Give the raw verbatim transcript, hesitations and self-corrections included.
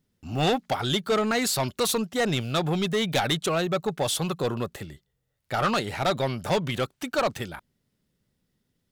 ମୁଁ ପାଲିକରନାଇ ସନ୍ତସନ୍ତିଆ ନିମ୍ନଭୂମି ଦେଇ ଗାଡ଼ି ଚଳାଇବାକୁ ପସନ୍ଦ କରୁନଥିଲି କାରଣ ଏହାର ଗନ୍ଧ ବିରକ୍ତିକର ଥିଲା।